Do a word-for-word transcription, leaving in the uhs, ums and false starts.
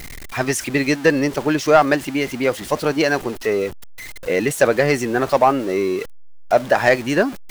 حافز كبير جدا ان انت كل شويه عمال تبيع تبيع. وفي الفتره دي انا كنت لسه بجهز ان انا طبعا ابدا حياه جديده،